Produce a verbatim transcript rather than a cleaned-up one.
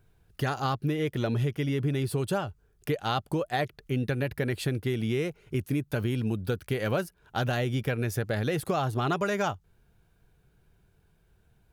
کیا آپ نے ایک لمحے کے لیے بھی نہیں سوچا کہ آپ کو ایکٹ انٹرنیٹ کنکشن کے لیے اتنی طویل مدت کے عوض ادائیگی کرنے سے پہلے اس کو آزمانا پڑے گا؟